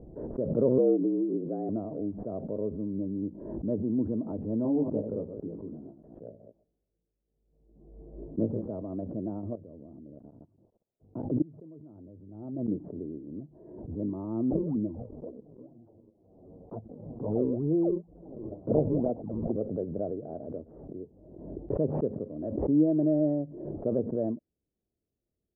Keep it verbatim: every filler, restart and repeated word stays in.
se prohloubí vzájemná úcta a porozumění mezi mužem a ženou ve prospěchu nás. Nesetkáváme se náhodou, vám milá. A i když se možná neznáme, myslím, že máme mnoho. A touhu prožívat život ve zdraví a radosti. Přes všechno to nepříjemné, co ve svém